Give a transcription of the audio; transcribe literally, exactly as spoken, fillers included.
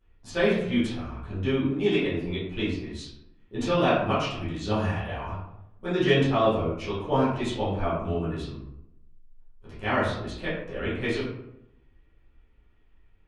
The state of Utah can do nearly anything it pleases, until that much-to-be-desired hour, when the Gentile vote shall quietly swamp out Mormonism. But the garrison is kept there in case of